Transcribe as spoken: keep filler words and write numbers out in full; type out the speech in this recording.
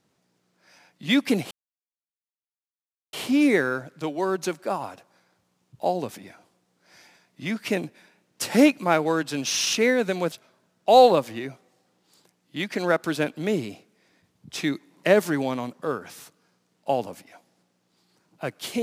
You can hear the words of God, all of you. You can take my words and share them with all of you. You can represent me to everyone on earth, all of you. A king